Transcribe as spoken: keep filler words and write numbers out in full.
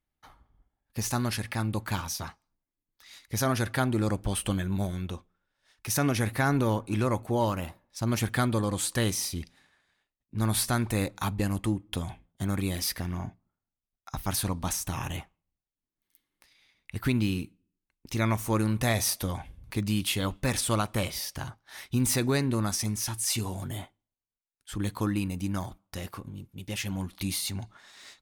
che stanno cercando casa, che stanno cercando il loro posto nel mondo, che stanno cercando il loro cuore, stanno cercando loro stessi, nonostante abbiano tutto e non riescano a farselo bastare. E quindi tirano fuori un testo che dice: ho perso la testa inseguendo una sensazione sulle colline di notte. Mi, mi piace moltissimo